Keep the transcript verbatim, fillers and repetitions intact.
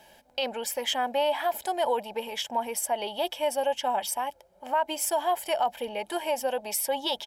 امروز سه‌شنبه هفتم اردیبهشت ماه سال هزار و چهارصد و بیست و هفتم آپریل دو هزار و بیست و یک